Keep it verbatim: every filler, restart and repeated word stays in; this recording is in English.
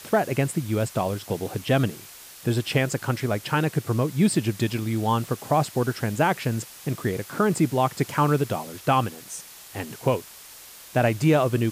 threat against the U S dollar's global hegemony. There's a chance a country like China could promote usage of digital yuan for cross-border transactions and create a currency bloc to counter the dollar's dominance. End quote. That idea of a new